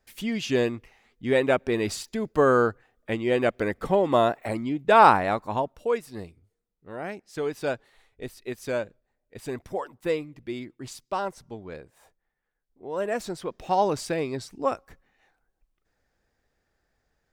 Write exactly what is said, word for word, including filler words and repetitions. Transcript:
fusion, you end up in a stupor and you end up in a coma and you die, alcohol poisoning. All right? So it's a it's it's a it's an important thing to be responsible with. Well, in essence, what Paul is saying is, look,